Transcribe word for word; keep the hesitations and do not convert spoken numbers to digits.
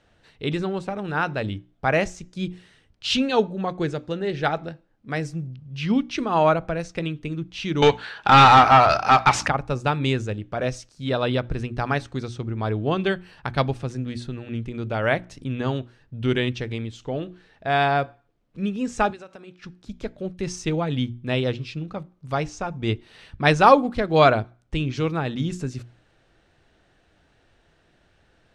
Eles não mostraram nada ali. Parece que tinha alguma coisa planejada, mas de última hora parece que a Nintendo tirou a, a, a, as cartas da mesa ali. Parece que ela ia apresentar mais coisas sobre o Mario Wonder, acabou fazendo isso no Nintendo Direct e não durante a Gamescom. Uh, ninguém sabe exatamente o que, que aconteceu ali, né? E a gente nunca vai saber. Mas algo que agora tem jornalistas e